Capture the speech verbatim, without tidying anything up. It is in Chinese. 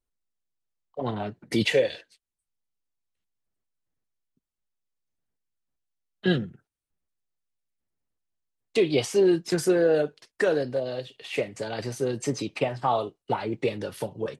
啊，的确。嗯。就也是就是个人的选择啦，就是自己偏好哪一边的风味。